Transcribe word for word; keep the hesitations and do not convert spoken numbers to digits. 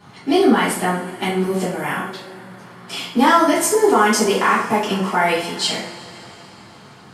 Minimize them and move them around. Now let's move on to the ACPAC inquiry feature.